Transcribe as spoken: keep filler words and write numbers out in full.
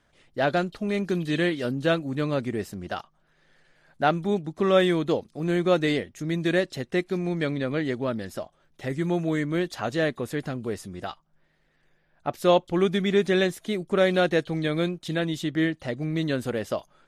야간 통행 금지를 연장 운영하기로 했습니다. 남부 무클라이오도 오늘과 내일 주민들의 재택근무 명령을 예고하면서 대규모 모임을 자제할 것을 당부했습니다. 앞서 볼로디미르 젤렌스키 우크라이나 대통령은 지난 이십 일 대국민 연설에서